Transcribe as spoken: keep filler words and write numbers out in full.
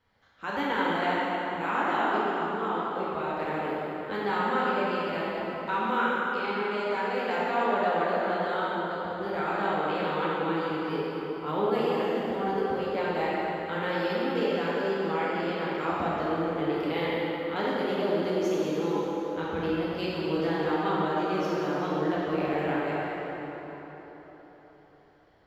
அதனால ராதாவை அம்மாவை போய் பார்க்குறாரு. அந்த அம்மா கிட்ட கேட்குறாரு, அம்மா என்னுடைய தங்கை லதாவோட உடம்புல தான் உங்களுக்கு வந்து ராதாவுடைய ஆன்மா இருக்கு. அவங்க இறந்து போனது போயிட்டாங்க. ஆனால் என்னுடைய தங்கையின் வாழ்க்கையை நான் காப்பாற்றணும்னு நினைக்கிறேன். அதுக்கு நீங்கள் உதவி செய்யணும் அப்படின்னு கேட்கும்போது அந்த அம்மா பதிலே சொல்லாமல் உள்ளே போய் அழறாங்க.